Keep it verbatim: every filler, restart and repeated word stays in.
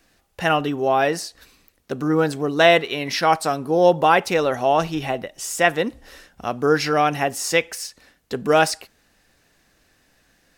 penalty-wise. The Bruins were led in shots on goal by Taylor Hall. He had seven. Uh, Bergeron had six. DeBrusk